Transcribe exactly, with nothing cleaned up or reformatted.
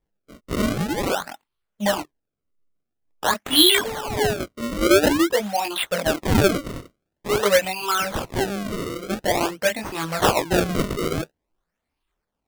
No. Aquí, como en espera, vienen más gente que se llama